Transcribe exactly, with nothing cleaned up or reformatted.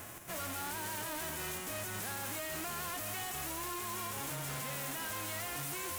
nadie más que tú llena mi existencia.